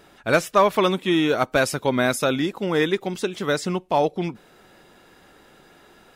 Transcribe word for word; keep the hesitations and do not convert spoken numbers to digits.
Aliás, você estava falando que a peça começa ali com ele como se ele estivesse no palco.